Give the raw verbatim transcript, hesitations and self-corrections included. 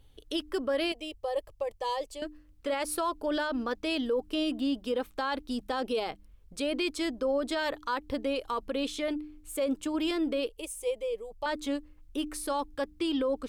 इक ब'रे दी परख पड़ताल च त्रै सौ कोला मते लोकें गी गिरफ्तार कीता गेआ ऐ, जेह्‌दे च दो ज्हार अट्ठ दे आपरेशन सेंचुरियन दे हिस्से दे रूपा च इक सौ कत्ती लोक